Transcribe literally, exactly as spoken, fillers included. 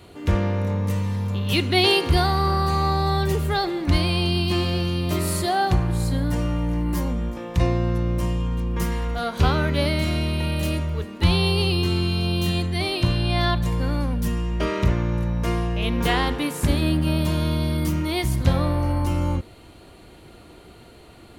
You'd be gone from me so soon. A heartache would be the outcome, and I'd be singing